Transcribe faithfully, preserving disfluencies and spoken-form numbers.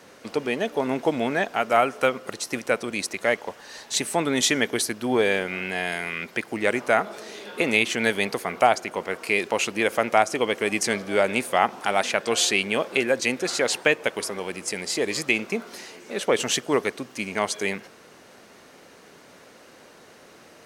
molto bene, con un comune ad alta recettività turistica. Ecco, si fondono insieme queste due mh, peculiarità e ne esce un evento fantastico, perché posso dire fantastico perché l'edizione di due anni fa ha lasciato il segno e la gente si aspetta questa nuova edizione, sia residenti, e poi sono sicuro che tutti i nostri